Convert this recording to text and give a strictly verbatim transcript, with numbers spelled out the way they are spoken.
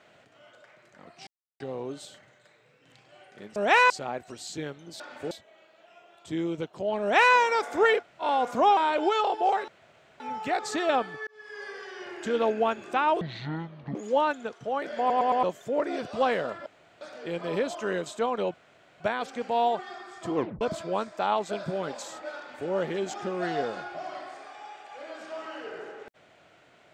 Now shows inside for Sims. To the corner and a three-ball throw by Will Morton gets him to the one thousand one point mark, the fortieth player in the history of Stonehill basketball to eclipse one thousand points for his career.